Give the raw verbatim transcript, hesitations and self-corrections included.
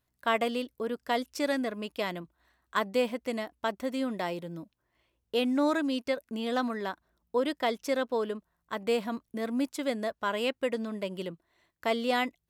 കടലിൽ ഒരു കൽച്ചിറ നിർമ്മിക്കാനും അദ്ദേഹത്തിന് പദ്ധതിയുണ്ടായിരുന്നു. എണ്ണൂറ് മീറ്റർ നീളമുള്ള ഒരു കൽച്ചിറ പോലും അദ്ദേഹം നിർമ്മിച്ചുവെന്ന് പറയപ്പെടുന്നുണ്ടെങ്കിലും കല്യാൺ